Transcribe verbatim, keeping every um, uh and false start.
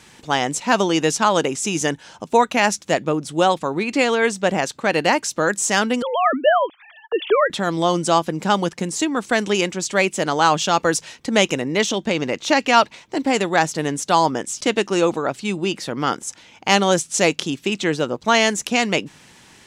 plans heavily this holiday season, a forecast that bodes well for retailers but has credit experts sounding Short-term loans often come with consumer-friendly interest rates and allow shoppers to make an initial payment at checkout, then pay the rest in installments, typically over a few weeks or months. Analysts say key features of the plans can make